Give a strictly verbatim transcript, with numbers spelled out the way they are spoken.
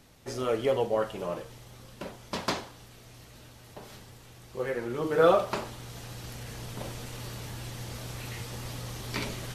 There's uh, yellow marking on it. Go ahead and lube it up.